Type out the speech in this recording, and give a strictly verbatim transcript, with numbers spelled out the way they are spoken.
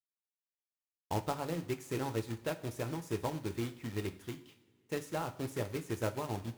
En parallèle d'excellents résultats concernant ses ventes de véhicules électriques, Tesla a conservé ses avoirs en Bitcoin.